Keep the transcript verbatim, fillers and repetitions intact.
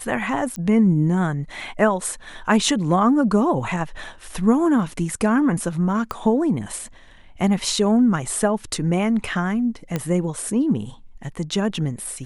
there has been none, else I should long ago have thrown off these garments of mock holiness, and have shown myself to mankind as they will see me at the judgment seat.